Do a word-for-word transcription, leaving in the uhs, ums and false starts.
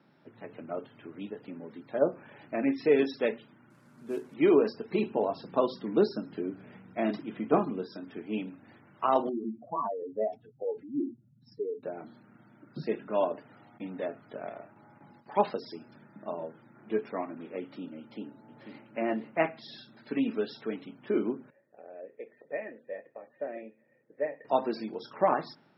I take a note to read it in more detail. And it says that the, you as the people are supposed to listen to, and if you don't listen to him, I will require that of you, said, um, said God in that uh, prophecy of Deuteronomy eighteen eighteen. And Acts three verse twenty-two uh, expands that by saying that obviously was Christ,